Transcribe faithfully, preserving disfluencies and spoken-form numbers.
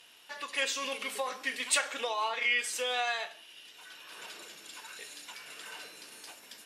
detto che sono più forti di Chuck Norris.